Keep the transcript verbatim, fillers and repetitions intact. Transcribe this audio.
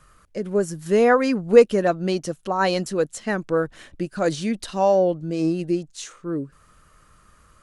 It was very wicked of me to fly into a temper because you told me the truth.